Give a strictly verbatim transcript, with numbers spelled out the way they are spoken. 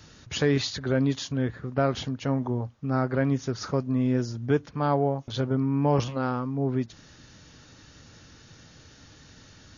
przejść granicznych w dalszym ciągu na granicy wschodniej jest zbyt mało, żeby można mówić